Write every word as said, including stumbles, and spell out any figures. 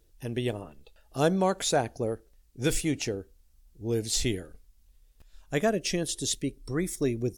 and beyond. I'm Mark Sackler. The future lives here. I got a chance to speak briefly with